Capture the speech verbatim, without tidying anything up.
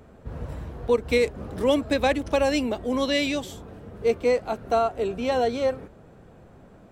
porque rompe varios paradigmas. Uno de ellos es que hasta el día de ayer